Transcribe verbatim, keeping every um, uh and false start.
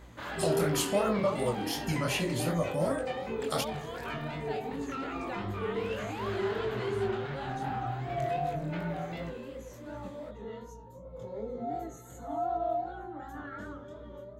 El transport en vagons i vaixells de vapor es...